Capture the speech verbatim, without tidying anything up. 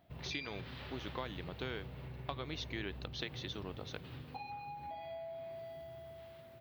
sinu kui su kallima töö, aga miski üritab seksi suruda see.